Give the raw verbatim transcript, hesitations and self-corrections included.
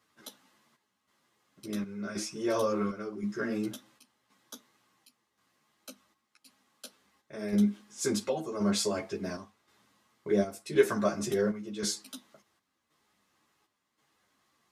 Again, a nice yellow to an ugly green. And since both of them are selected now, we have two different buttons here, and we can just